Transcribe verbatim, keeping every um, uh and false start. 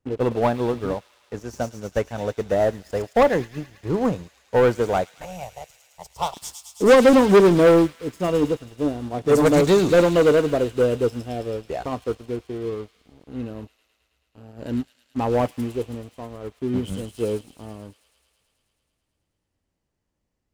little boy and a little girl, is this something that they kind of look at Dad and say, what are you doing? Or is it like, man, that's, that's Pops? Well, they don't really know. It's not any different to them. Like, they that's don't what know, you do. They don't know that everybody's dad doesn't have a yeah. concert to go to, or, you know. Uh, and my wife's a musician and songwriter, too, mm-hmm. and so... Uh,